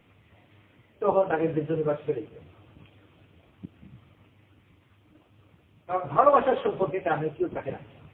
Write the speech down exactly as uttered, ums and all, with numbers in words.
তখন তাকে বীর্যনিবাস করে দিল। কারণ ভালোবাসার সম্পর্কে আমি কেউ থাকে না।